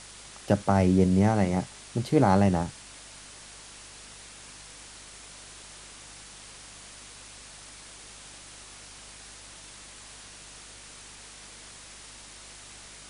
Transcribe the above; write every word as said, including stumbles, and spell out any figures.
จะไปเย็นเนี้ยอะไรเงี้ยมันชื่อร้านอะไรนะ